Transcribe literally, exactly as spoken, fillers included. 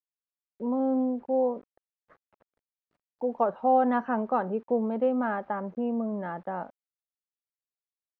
มึงกูกูขอโทษนะครั้งก่อนที่กูไม่ได้มาตามที่มึงนัดอะ